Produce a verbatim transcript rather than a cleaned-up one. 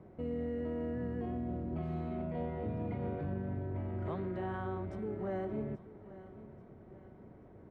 Come down to the wedding.